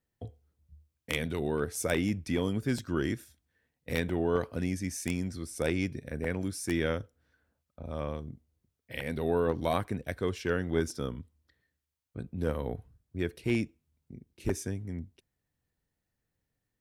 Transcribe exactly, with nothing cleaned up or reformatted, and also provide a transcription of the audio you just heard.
and or Saeed dealing with his grief, and or uneasy scenes with Saeed and Ana Lucia, um, and or Locke and Echo sharing wisdom. But no, we have Kate kissing and